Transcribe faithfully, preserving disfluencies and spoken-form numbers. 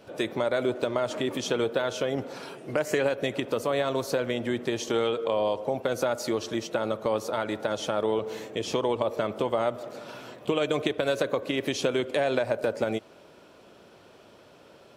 Már előtte más képviselőtársaim, beszélhetnék itt az ajánlószervénygyűjtésről, a kompenzációs listának az állításáról, és sorolhatnám tovább. Tulajdonképpen ezek a képviselők ellehetetlenítették